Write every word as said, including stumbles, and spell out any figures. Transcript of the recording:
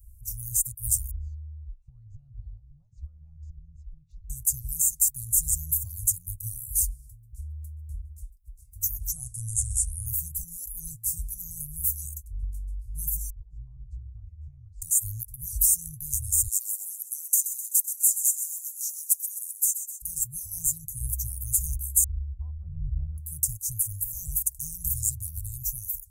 drastic results. For example, less road accidents, which lead to less expenses on fines and repairs. Truck tracking is easier if you can literally keep an eye on your fleet. With vehicles monitored by a camera system, we've seen businesses avoid accident expenses and insurance premiums, as well as improve drivers' habits, offer them better protection from theft and visibility in traffic.